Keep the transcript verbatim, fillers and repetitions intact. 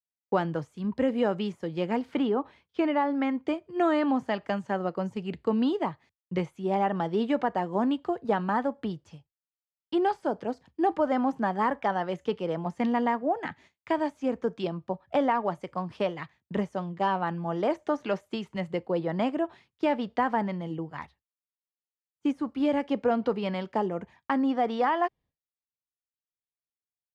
Cuando sin previo aviso llega el frío, generalmente no hemos alcanzado a conseguir comida, decía el armadillo patagónico llamado Piche. Y nosotros no podemos nadar cada vez que queremos en la laguna. Cada cierto tiempo el agua se congela, rezongaban molestos los cisnes de cuello negro que habitaban en el lugar. Si supiera que pronto viene el calor, anidaría a la